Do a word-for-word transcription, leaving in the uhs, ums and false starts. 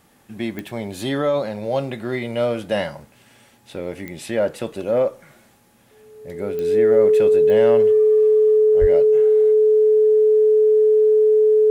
be between zero and one degree nose down. So if you can see, I tilt it up, it goes to zero, tilt it down. I got